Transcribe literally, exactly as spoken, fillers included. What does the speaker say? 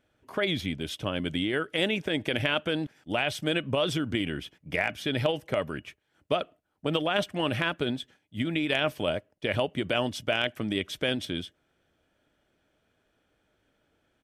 Crazy this time of the year. Anything can happen. Last-minute buzzer beaters, gaps in health coverage. But when the last one happens, you need Aflac to help you bounce back from the expenses.